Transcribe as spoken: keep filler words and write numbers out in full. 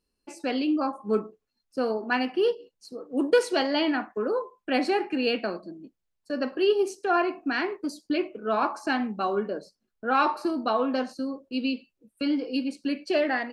Swelling of would. So మనకి would swell అయినప్పుడు pressure create అవుతుంది. So the pre historic man to split racks and boulders. Racks, boulders ఇవి fill ఇవి split చేయడానికి